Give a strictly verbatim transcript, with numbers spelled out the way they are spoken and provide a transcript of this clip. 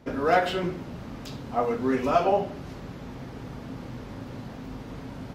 The direction, I would re-level.